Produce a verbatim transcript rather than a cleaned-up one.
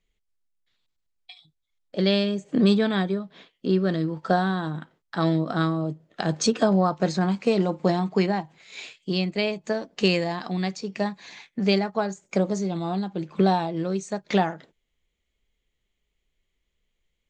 Él es millonario y bueno, y busca a, un- a- a chicas o a personas que lo puedan cuidar. Y entre esto queda una chica de la cual creo que se llamaba en la película Loisa Clark.